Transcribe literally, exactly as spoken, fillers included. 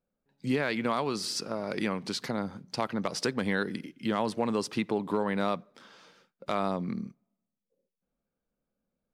Yeah, you know, I was, uh, you know, just kind of talking about stigma here. You know, I was one of those people growing up, um,